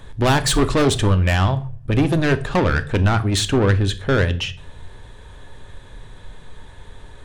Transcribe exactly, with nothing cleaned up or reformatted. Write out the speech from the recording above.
Blacks were close to him now, but even their color could not restore his courage.